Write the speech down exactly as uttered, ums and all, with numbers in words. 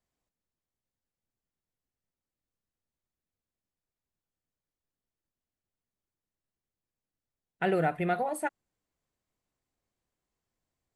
Allora, prima cosa,